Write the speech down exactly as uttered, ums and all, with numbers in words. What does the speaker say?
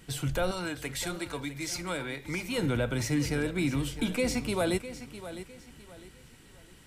Resultados de detección de COVID diecinueve midiendo la presencia del virus y que es equivalente